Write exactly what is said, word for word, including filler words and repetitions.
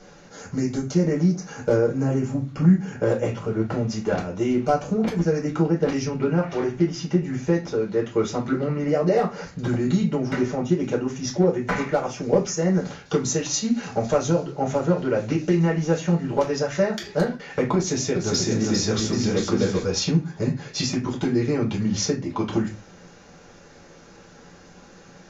Mais de quelle élite euh, n'allez-vous plus euh, être le candidat? Des patrons que vous avez décorés de la Légion d'honneur pour les féliciter du fait d'être simplement milliardaires? De l'élite dont vous défendiez les cadeaux fiscaux avec des déclarations obscènes comme celle-ci en faveur, de, en faveur de la dépénalisation du droit des affaires? Hein? À quoi ça sert d'enseigner les arceaux de la collaboration hein, si c'est pour tolérer en deux mille sept des contrôles